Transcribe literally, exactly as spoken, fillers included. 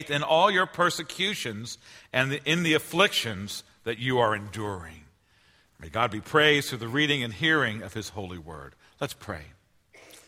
in all your persecutions and in the afflictions that you are enduring. May God be praised through the reading and hearing of his holy word. Let's pray.